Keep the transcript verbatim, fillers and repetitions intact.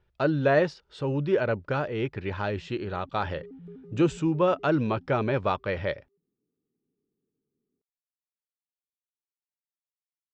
Al Lith سعودی عرب کا ایک رہائشی علاقہ ہے جو صوبہ المکہ میں واقع ہے۔